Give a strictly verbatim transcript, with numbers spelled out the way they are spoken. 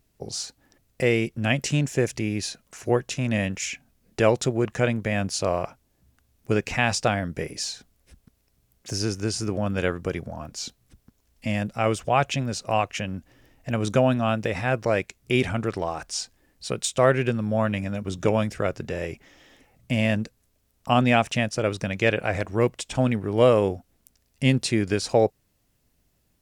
a nineteen fifties fourteen inch Delta woodcutting bandsaw with a cast iron base. This is this is the one that everybody wants. And I was watching this auction, and it was going on. They had like eight hundred lots. So it started in the morning, and it was going throughout the day. And on the off chance that I was going to get it, I had roped Tony Rouleau into this whole